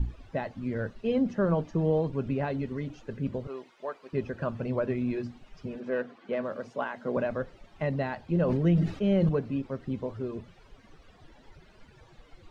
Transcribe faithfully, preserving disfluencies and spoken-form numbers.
that your internal tools would be how you'd reach the people who work with you at your company, whether you use Teams or Yammer or Slack or whatever, and that, you know, LinkedIn would be for people who